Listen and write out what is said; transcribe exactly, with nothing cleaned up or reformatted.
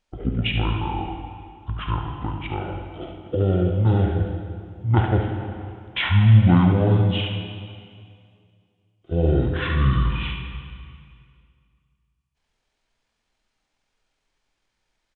Almost nightmare. Enchantment brings out. Oh no. No. Two ley lines? Oh jeez.